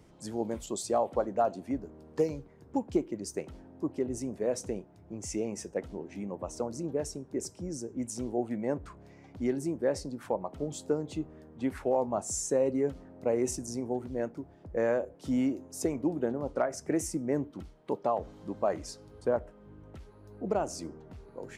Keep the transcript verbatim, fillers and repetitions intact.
desenvolvimento social, qualidade de vida? Tem. Por que que eles têm? Porque eles investem em ciência, tecnologia, inovação, eles investem em pesquisa e desenvolvimento e eles investem de forma constante, de forma séria para esse desenvolvimento é, que, sem dúvida nenhuma, traz crescimento total do país, certo? O Brasil,